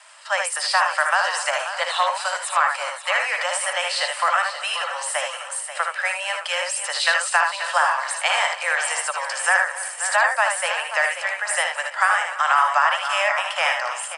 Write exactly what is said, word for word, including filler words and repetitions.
Place the shop for Mother's Day, then Whole Foods Market. They're your destination for unbeatable savings. From premium gifts to show-stopping flowers and irresistible desserts. Start by saving thirty-three percent with Prime on all body care and candles.